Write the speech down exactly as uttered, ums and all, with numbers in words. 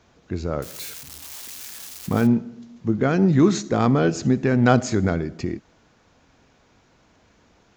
gesagt. Man begann just damals mit der Nationalität.